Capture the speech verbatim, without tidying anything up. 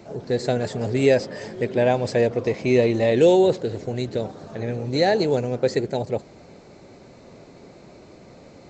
Ustedes saben, hace unos días declaramos área protegida Isla de Lobos, que eso fue un hito a nivel mundial, y bueno, me parece que estamos trabajando